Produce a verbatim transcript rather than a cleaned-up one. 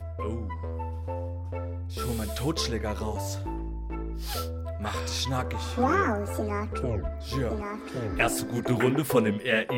Oh. Ich hol meinen Totschläger raus. Mach dich schnackig. Wow, Sinatra. Ja. Erste gute Runde von dem R E